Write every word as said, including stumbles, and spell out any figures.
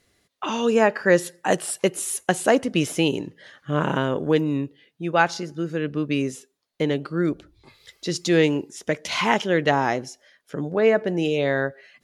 Oh yeah, Chris, it's it's a sight to be seen uh, when you watch these blue-footed boobies in a group, just doing spectacular dives from way up in the air,